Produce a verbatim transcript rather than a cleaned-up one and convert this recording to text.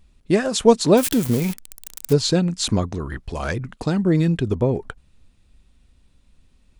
"Yes, what's left of me," the sennit smuggler replied, clambering into the boat.